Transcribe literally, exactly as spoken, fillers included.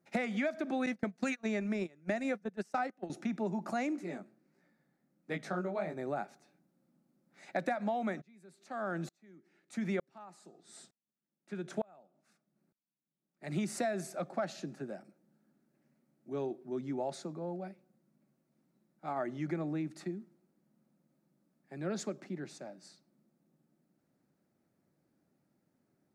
Hey, you have to believe completely in me. And many of the disciples, people who claimed him, they turned away and they left. At that moment, Jesus turns to, to the apostles, to the twelve, and he says a question to them. Will, will you also go away? Are you going to leave too? And notice what Peter says.